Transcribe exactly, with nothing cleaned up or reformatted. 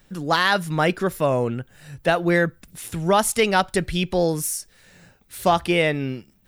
lav microphone that we're thrusting up to people's fucking